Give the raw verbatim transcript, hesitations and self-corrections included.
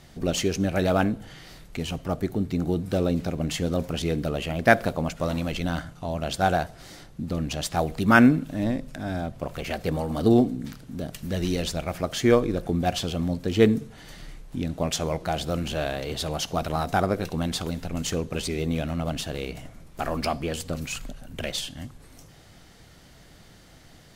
La població és més rellevant, que és el propi contingut de la intervenció del president de la Generalitat, que com es poden imaginar a hores d'ara doncs està ultimant, eh, eh, però que ja té molt madur de, de dies de reflexió i de converses amb molta gent, i en qualsevol cas doncs, eh, és a les quatre de la tarda que comença la intervenció del president i jo no n'avançaré per raons òbvies doncs, res. Eh.